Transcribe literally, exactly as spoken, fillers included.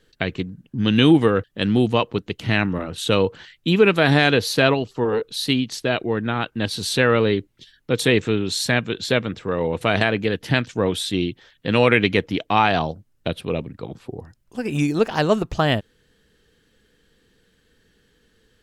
I could maneuver and move up with the camera. So even if I had to settle for seats that were not necessarily, let's say if it was seventh, seventh row, if I had to get a tenth row seat in order to get the aisle, that's what I would go for. Look at you. Look, I love the plan.